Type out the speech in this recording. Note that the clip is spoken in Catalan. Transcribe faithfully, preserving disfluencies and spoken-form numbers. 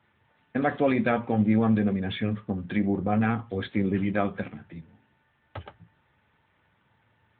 En l'actualitat conviu amb denominacions com tribu urbana o estil de vida alternatiu.